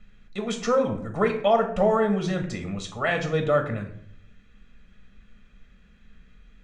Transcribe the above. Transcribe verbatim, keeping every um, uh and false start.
It was true. The great auditorium was empty and was gradually darkening.